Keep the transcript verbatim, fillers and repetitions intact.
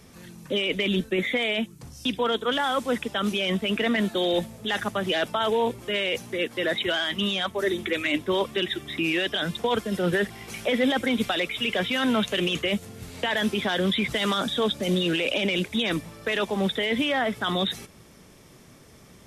eh, del I P C, y por otro lado, pues que también se incrementó la capacidad de pago de, de, de la ciudadanía por el incremento del subsidio de transporte. Entonces, esa es la principal explicación, nos permite garantizar un sistema sostenible en el tiempo. Pero como usted decía, estamos